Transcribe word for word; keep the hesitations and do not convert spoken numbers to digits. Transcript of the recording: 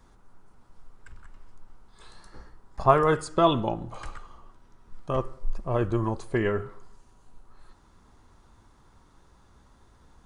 Pyrite Spellbomb. That I do not fear.